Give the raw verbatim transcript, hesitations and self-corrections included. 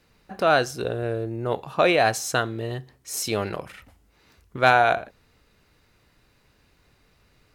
تا از نوع‌های از سم سیانور و